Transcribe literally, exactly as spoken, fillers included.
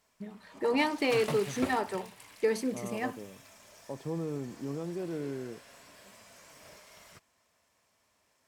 영양제도 중요하죠. 열심히 아, 드세요? 맞아요. 어, 저는 영양제를